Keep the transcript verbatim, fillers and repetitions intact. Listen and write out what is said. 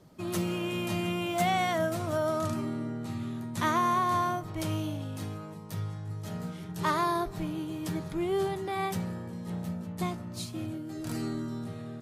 I'll be, I'll be the brunette that you